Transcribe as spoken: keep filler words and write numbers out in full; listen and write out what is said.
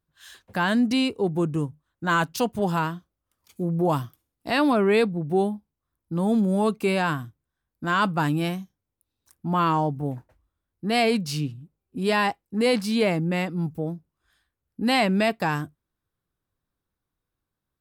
ka ndị obodo na-achụpụ ha. Ugbu a e nwere ebubo na ụmụ nwoke a na-abanye ma ọ bụ na-eji ya na-eji ya eme mpụ, na-eme ka